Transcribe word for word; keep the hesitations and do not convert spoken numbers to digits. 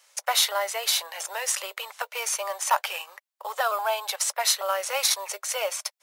Specialization has mostly been for piercing and sucking, although a range of specializations exist,